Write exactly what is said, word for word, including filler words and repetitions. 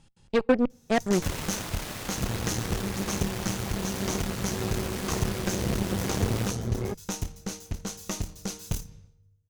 It would mean everything.